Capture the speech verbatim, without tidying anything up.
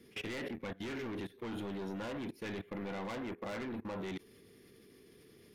поощрять и поддерживать использование знаний в целях формирования правильных моделей